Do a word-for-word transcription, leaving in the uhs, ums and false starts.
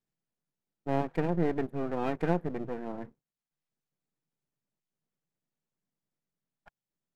À, cái đó thì bình thường rồi, cái đó thì bình thường rồi.